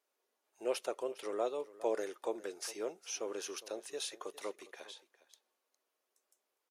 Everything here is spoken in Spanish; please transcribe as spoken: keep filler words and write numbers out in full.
No está controlado por el Convención sobre Sustancias Psicotrópicas.